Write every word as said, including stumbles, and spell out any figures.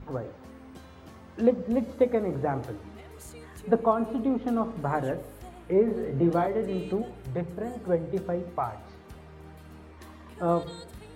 Right. Let, let's take an example. The Constitution of Bharat is divided into different twenty-five parts. Uh,